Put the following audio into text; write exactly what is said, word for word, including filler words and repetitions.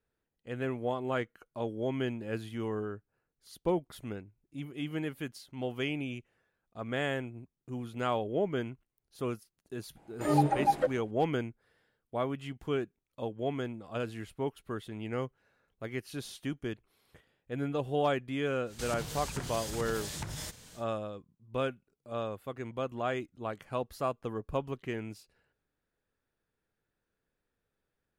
and then want like a woman as your spokesman, even even if it's Mulvaney, a man who's now a woman, so it's it's, it's basically a woman. Why would you put a woman as your spokesperson? You know, like it's just stupid. And then the whole idea that I've talked about, where uh, Bud, uh, fucking Bud Light, like helps out the Republicans.